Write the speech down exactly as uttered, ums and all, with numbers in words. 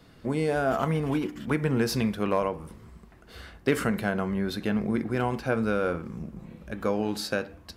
We, uh, I mean, we we've been listening to a lot of different kind of music, and we we don't have the a goal set